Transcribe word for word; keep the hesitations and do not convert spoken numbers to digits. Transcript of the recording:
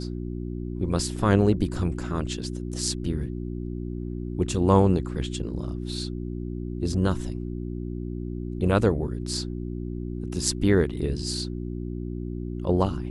we must finally become conscious that the Spirit, which alone the Christian loves, is nothing. In other words, that the Spirit is a lie.